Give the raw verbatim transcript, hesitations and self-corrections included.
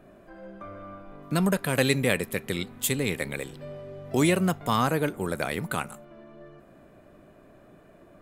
നമ്മുടെ കടലിന്റെ അടിത്തട്ടിൽ ചിലയിടങ്ങളിൽ ഉയർന്ന പാറകൾ ഉള്ളതായും കാണാം.